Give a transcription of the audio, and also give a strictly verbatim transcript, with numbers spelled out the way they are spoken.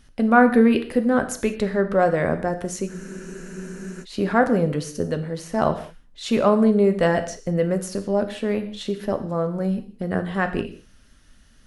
and Marguerite could not speak to her brother about the secret. She hardly understood them herself. She only knew that, in the midst of luxury, she felt lonely and unhappy.